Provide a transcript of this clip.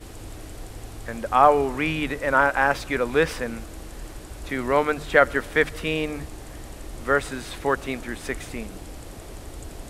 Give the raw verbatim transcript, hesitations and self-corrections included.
And I will read, and I ask you to listen to Romans chapter fifteen, verses fourteen through sixteen.